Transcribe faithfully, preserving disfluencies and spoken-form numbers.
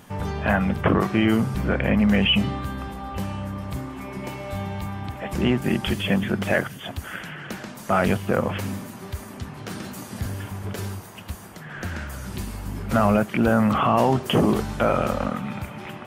and preview the animation. It's easy to change the text by yourself. Now let's learn how to uh,